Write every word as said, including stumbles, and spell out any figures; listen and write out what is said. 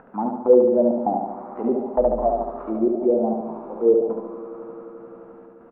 మంచి తెలుసుకోవడం కోసం ఈ వీడియోను ఉపయోగించండి.